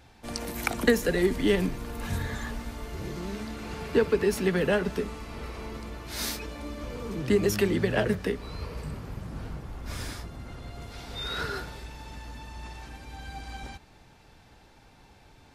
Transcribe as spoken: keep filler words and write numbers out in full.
Estaré bien. Ya puedes liberarte. Tienes que liberarte.